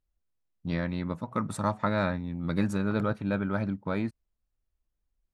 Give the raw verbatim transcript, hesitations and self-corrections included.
يعني بفكر بصراحة في حاجة، يعني المجال زي ده دلوقتي اللاب الواحد الكويس